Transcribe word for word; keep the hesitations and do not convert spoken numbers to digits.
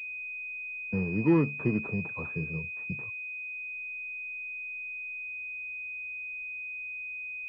네, 이거 되게 재밌게 봤어요, 저 진짜.